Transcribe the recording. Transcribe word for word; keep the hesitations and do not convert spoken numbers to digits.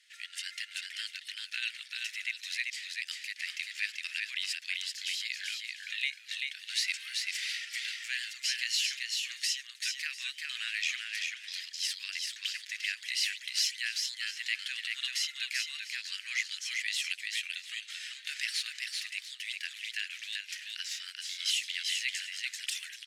Une vingtaine de plaintes de plaintes ont été déposées. L'enquête a été ouverte par la police pour identifier les auteurs de ces vols. Une nouvelle intoxication de carbone dans la région. Mardi soir, les secours ont été appelés suite au signalement d'un détecteur de monoxyde de carbone dans un logement situé sur la commune de Pont. Deux personnes ont été conduites à l'hôpital de Lourdes afin d'y subir des examens et contrôles.